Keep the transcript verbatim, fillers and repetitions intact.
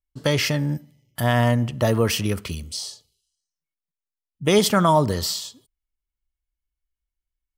participation, and diversity of teams. Based on all this,